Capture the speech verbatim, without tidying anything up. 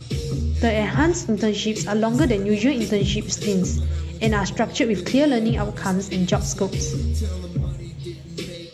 The enhanced internships are longer than usual internship stints and are structured with clear learning outcomes and job scopes.